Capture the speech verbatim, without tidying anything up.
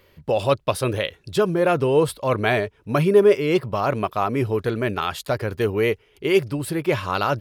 بہت پسند ہے جب میرا دوست اور میں مہینے میں ایک بار مقامی ہوٹل میں ناشتہ کرتے ہوئے ایک دوسرے کے حالات